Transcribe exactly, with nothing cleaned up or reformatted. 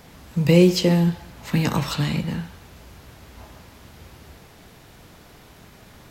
een beetje van je afglijden.